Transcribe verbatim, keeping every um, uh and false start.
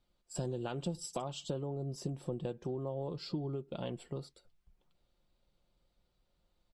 Seine Landschaftsdarstellungen sind von der Donauschule beeinflusst.